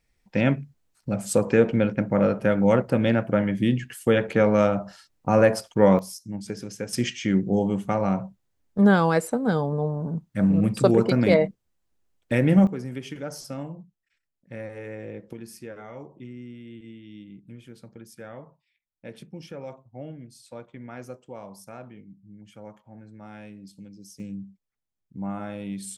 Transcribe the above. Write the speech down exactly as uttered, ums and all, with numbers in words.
tempo. Ela só teve a primeira temporada até agora, também na Prime Video, que foi aquela Alex Cross. Não sei se você assistiu ou ouviu falar. Não, essa não, não, É não- muito sobre o boa que que é. também. É a mesma coisa, investigação é, policial e investigação policial. É tipo um Sherlock Holmes, só que mais atual, sabe? Um Sherlock Holmes mais, vamos dizer assim, mais